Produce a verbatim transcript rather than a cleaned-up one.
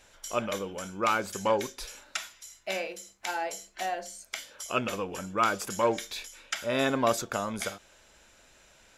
Another one rides the boat. A I S. Another one rides the boat, and a muscle comes out.